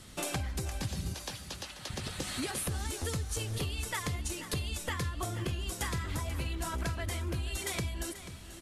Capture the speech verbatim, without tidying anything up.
Yo soy tu chiquita, chiquita.